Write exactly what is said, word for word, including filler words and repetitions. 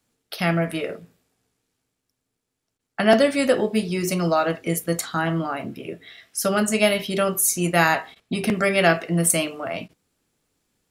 camera view. Another view that we'll be using a lot of is the timeline view. So once again, if you don't see that, you can bring it up in the same way.